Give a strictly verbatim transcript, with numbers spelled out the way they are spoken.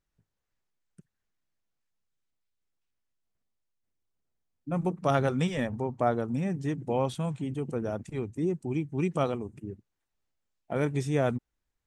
ना वो पागल नहीं है, वो पागल नहीं है, जी बॉसों की जो प्रजाति होती है पूरी पूरी पागल होती है। अगर किसी आदमी